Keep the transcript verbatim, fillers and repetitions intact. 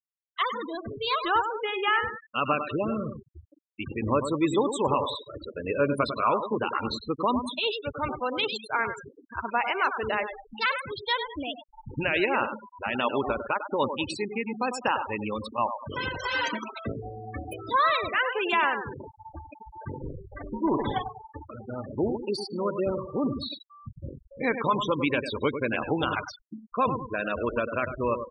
Dürfen wir? Dürfen wir ja? Aber klar. Ich bin heute sowieso zu Hause. Also wenn ihr irgendwas braucht oder Angst bekommt. Ich bekomme vor nichts Angst. Aber Emma vielleicht. Ganz bestimmt nicht. Naja, kleiner roter Traktor und ich sind jedenfalls da, wenn ihr uns braucht. Toll! Danke, Jan. Gut. Aber wo ist nur der Hund? Er kommt schon wieder zurück, wenn er Hunger hat. Komm, kleiner roter Traktor.